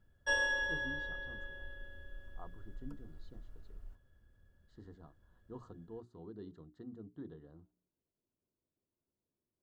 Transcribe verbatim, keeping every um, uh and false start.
这是你想象出来的，而不是真正的现实的结果。事实上，有很多所谓的一种真正对的人，